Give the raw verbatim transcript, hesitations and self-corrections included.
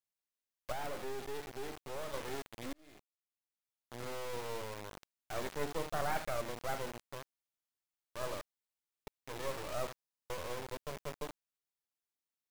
Fala, veio, veio, veio fora, veio vir. Aí ele começou a falar, cara, não vai, não fala. Eu vou